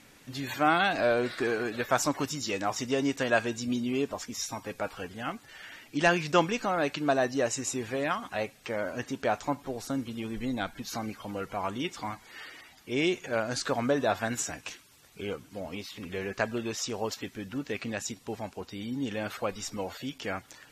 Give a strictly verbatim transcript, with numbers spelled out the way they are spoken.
du vin euh, que, de façon quotidienne. Alors ces derniers temps, il avait diminué parce qu'il se sentait pas très bien. Il arrive d'emblée quand même avec une maladie assez sévère, avec euh, un T P à trente pour cent, de bilirubine à plus de cent micromoles par litre, hein, et euh, un score MELD à vingt-cinq. Et, bon, il, le, le tableau de cirrhose fait peu de doute, avec une acide pauvre en protéines, il a un foie dysmorphique, hein,